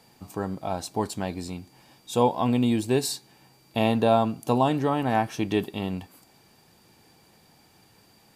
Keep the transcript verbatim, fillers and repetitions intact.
from uh, Sports Magazine. So I'm going to use this, and um, the line drawing I actually did in